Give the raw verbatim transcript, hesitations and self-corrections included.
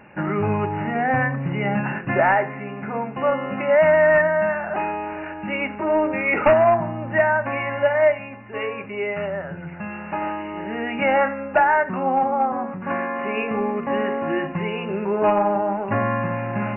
如天间，在晴空分别，几幅女红将以泪堆叠，誓言斑驳，竟无自私经过。